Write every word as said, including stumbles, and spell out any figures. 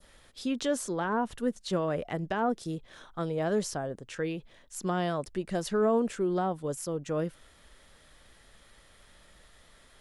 He just laughed with joy, and Balki, on the other side of the tree, smiled because her own true love was so joyful.